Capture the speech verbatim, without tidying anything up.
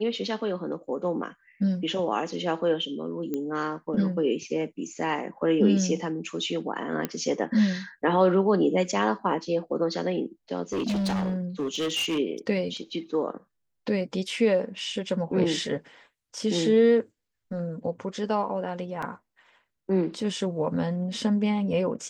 因为学校会有很多活动嘛，嗯，比如说我儿子学校会有什么露营啊，或者会有一些比赛，嗯，或者有一些他们出去玩啊，嗯，这些的，嗯，然后如果你在家的话，这些活动相当于就要自己去找，嗯，组织去对去去做。对，的确是这么回事。嗯，其实，嗯，我不知道澳大利亚，嗯，就是我们身边也有